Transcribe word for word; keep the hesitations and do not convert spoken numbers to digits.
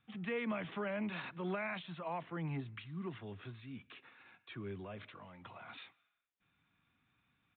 Today, my friend, the Lash is offering his beautiful physique to a life drawing class.